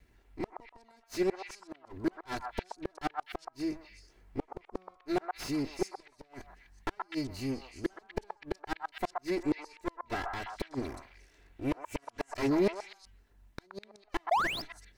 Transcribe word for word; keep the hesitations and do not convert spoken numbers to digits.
Tsi le bla ata ɖe ata dzi. Mekpɔkpɔ na tsi ŋudzedze ayi dzi bla ɖe ata dzi le da ata me. Mesa da enyi anyi akpa.